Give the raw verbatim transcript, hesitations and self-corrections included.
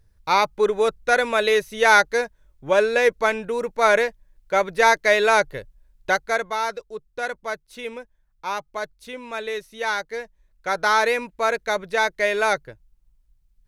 आ पूर्वोत्तर मलेशियाक वल्लैपण्डुर पर कब्जा कयलक, तकर बाद उत्तर पच्छिम आ पच्छिम मलेशियाक कदारेम पर कब्जा कयलक।